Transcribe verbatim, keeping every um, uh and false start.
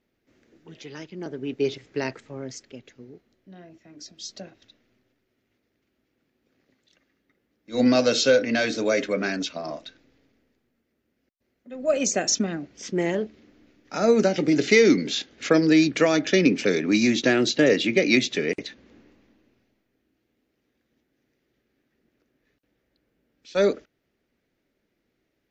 Would you like another wee bit of Black Forest Gâteau? No, thanks, I'm stuffed. Your mother certainly knows the way to a man's heart. What is that smell? Smell? Oh, that'll be the fumes from the dry cleaning fluid we use downstairs. You get used to it. So,